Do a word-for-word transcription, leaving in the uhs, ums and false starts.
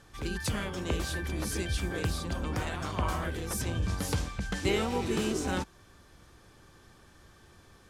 Determination through situation, no matter how hard it seems. There will be some